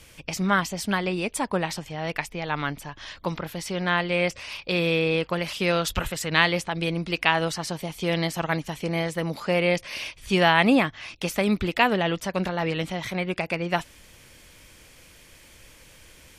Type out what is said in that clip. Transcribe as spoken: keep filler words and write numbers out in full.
Es más, es una ley hecha con la Sociedad de Castilla-La Mancha, con profesionales, eh, colegios profesionales también implicados, asociaciones, organizaciones de mujeres, ciudadanía que está implicado en la lucha contra la violencia de género y que ha querido hacer